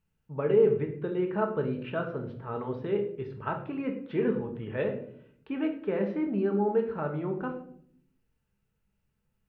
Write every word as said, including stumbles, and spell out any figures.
बड़े वित्त लेखा परीक्षा संस्थानों से इस बात के लिए चिढ़ होती है कि वे कैसे नियमों में खामियों का